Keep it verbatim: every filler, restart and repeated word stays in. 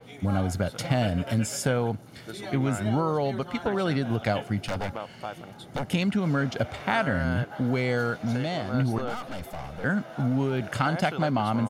when I was about ten. And so it was rural, but people really did look out for each other. There came to emerge a pattern where men who were not my father would contact my mom and